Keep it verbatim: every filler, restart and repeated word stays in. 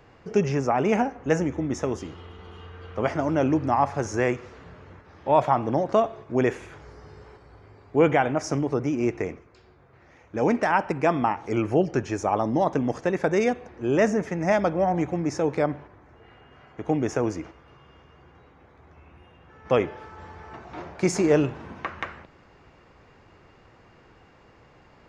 تجهز عليها لازم يكون بيساوي زيرو. طب احنا قلنا اللوب نعرفها ازاي؟ اقف عند نقطه ولف وارجع لنفس النقطه دي ايه تاني. لو انت قعدت تجمع الفولتجز على النقط المختلفه ديت لازم في النهايه مجموعهم يكون بيساوي كام؟ يكون بيساوي زيرو. طيب كي سي ال